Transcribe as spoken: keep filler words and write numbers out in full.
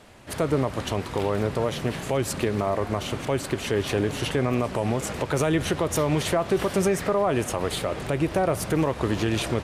Wtedy na początku wojny to właśnie polski naród, nasze polskie przyjaciele przyszli nam na pomoc, pokazali przykład całemu światu i potem zainspirowali cały świat. Tak i teraz, w tym roku widzieliśmy